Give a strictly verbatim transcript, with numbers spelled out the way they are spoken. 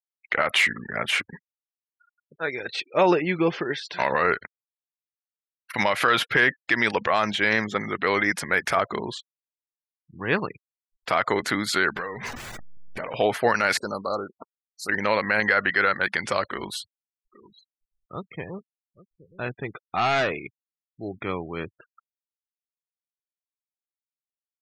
Got you, got you. I got you. I'll let you go first. All right. For my first pick, give me LeBron James and the ability to make tacos. Really? Taco Tuesday, bro. Got a whole Fortnite skin about it. So you know the man gotta be good at making tacos. Okay. Okay. I think I will go with